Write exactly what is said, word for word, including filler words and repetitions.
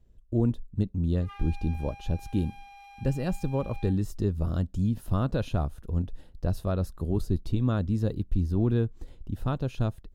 und mit mir durch den Wortschatz gehen. Das erste Wort auf der Liste war die Vaterschaft und das war das große Thema dieser Episode. Die Vaterschaft